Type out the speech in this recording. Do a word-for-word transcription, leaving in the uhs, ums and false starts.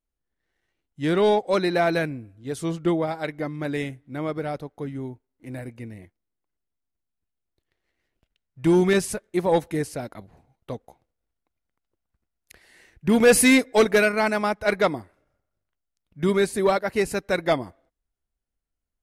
yeroo ol ilaalan Yesuus duwwaa argan malee nama biraa tokkoyyuu hin argine. Duumessa ifa of keessaa qabu tokko. Duumessi ol gararraa namaatti argama. Duumessi waaqa keessatti argama.